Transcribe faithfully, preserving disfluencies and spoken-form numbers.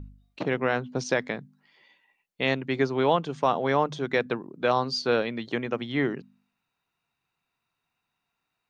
kilograms per second. And because we want to find, we want to get the, the answer in the unit of years.